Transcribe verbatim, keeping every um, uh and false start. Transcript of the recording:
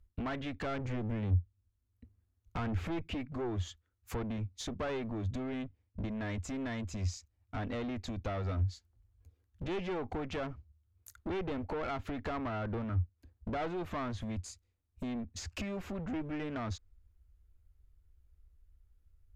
magical dribbling and free kick goals for the Super Eagles during the nineteen nineties and early two thousands. J J Okocha, wey dem call African Maradona, dazzle fans with him skillful dribbling and